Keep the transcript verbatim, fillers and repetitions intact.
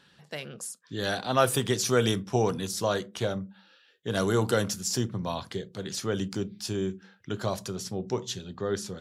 things. Yeah, and I think it's really important. It's like, um, you know, we all go into the supermarket, but it's really good to look after the small butcher, the grocer.